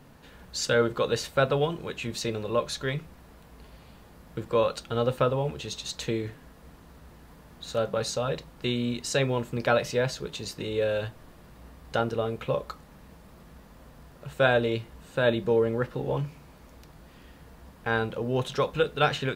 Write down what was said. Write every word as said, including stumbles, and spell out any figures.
So we've got this feather one, which you've seen on the lock screen. We've got another feather one, which is just two side by side. The same one from the Galaxy S, which is the uh, dandelion clock. A fairly, fairly boring ripple one. And a water droplet that actually